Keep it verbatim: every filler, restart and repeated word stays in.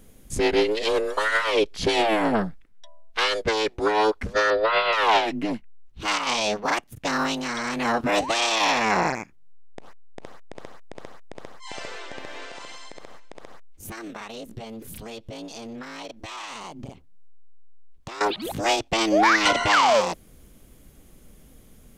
sitting in my chair, and they broke the leg. Hey, what's going on over there? Somebody's been sleeping in my bed. Don't sleep in my bed.